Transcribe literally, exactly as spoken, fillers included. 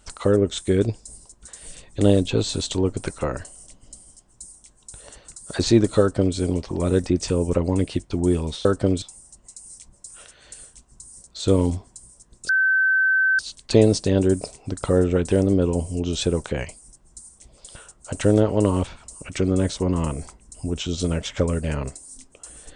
The car looks good. And I adjust this to look at the car. I see the car comes in with a lot of detail, but I want to keep the wheels. The car comes... So, staying standard, the car is right there in the middle. We'll just hit OK. I turn that one off. I turn the next one on, which is the next color down.